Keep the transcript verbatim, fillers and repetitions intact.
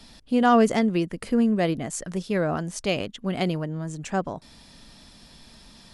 He had always envied the cooing readiness of the hero on the stage when anyone was in trouble.